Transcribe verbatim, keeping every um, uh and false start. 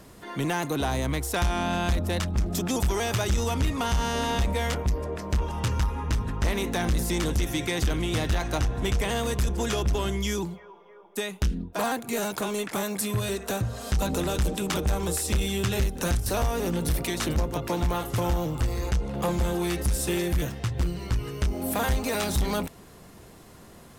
Me nah go lie, I'm excited to do forever you and me, my girl. Anytime you see notification, me a jacker. Me can't wait to pull up on you. Say, bad girl, call me panty waiter. Got a lot to do, but I'ma see you later. Saw your notification pop up on my phone. On my way to save ya. Fine girls from my